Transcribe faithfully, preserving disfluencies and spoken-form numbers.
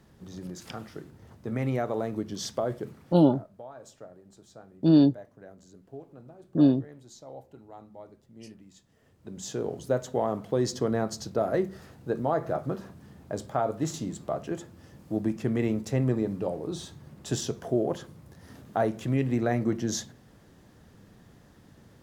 in this country, the many other languages spoken mm. uh, by Australians of so many different mm. backgrounds is important, and those programs mm. are so often run by the communities themselves. That's why I'm pleased to announce today that my government, as part of this year's budget, will be committing ten million dollars to support a community languages